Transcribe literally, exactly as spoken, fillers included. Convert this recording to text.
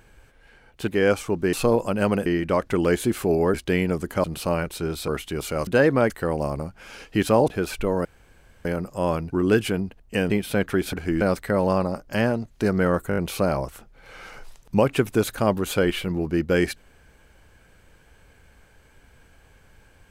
Today's guest will be so an eminent Doctor Lacy Ford, Dean of the College of Sciences, University of South Carolina. He's also a historian on religion in the eighteenth century South Carolina and the American South. Much of this conversation will be based